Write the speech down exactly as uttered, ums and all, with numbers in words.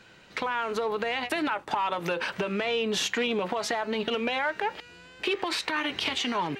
Clowns over there, they're not part of the, the mainstream of what's happening in America. People started catching on.